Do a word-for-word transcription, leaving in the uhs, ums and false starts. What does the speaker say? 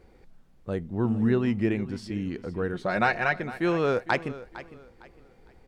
Like we're really getting to see a greater side, and I and I can feel the I can I can